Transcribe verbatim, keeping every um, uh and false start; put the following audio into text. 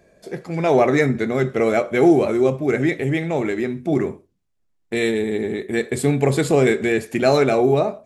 Es como un aguardiente, ¿no? Pero de, de uva, de uva pura. Es bien, es bien noble, bien puro. Eh, es un proceso de, de destilado de la uva